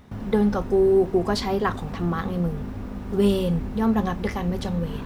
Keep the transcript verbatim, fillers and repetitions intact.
เดินกับกูกูก็ใช้หลักของธรรมะไงมึงเวรย่อมระงับด้วยการไม่จองเวร